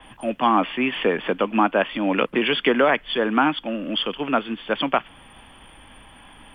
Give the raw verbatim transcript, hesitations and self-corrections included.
compenser ce, cette augmentation-là. C'est juste que là, actuellement, ce qu'on, on se retrouve dans une situation particulière